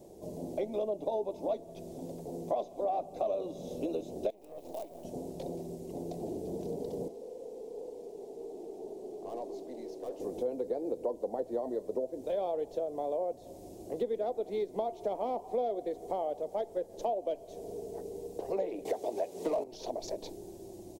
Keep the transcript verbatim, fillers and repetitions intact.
England and all but right, prosper our colours in this dangerous fight. Are not the speedy scouts returned again that dogged the mighty army of the Dauphin? They are returned, my lord. And give it out that he is marched to Harfleur with his power to fight with Talbot. A plague upon that villain Somerset.